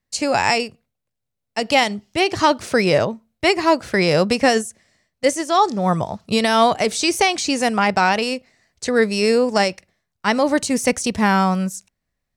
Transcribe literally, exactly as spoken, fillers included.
two, I, again, big hug for you. Big hug for you because this is all normal. You know, if she's saying she's in my body to review, like I'm over two hundred sixty pounds.